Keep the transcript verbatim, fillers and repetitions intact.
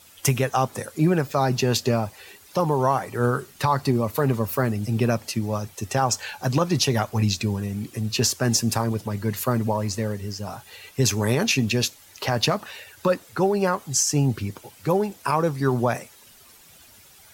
to get up there, even if I just uh, thumb a ride or talk to a friend of a friend and, and get up to uh, to Taos. I'd love to check out what he's doing and, and just spend some time with my good friend while he's there at his uh, his ranch and just catch up. But going out and seeing people, going out of your way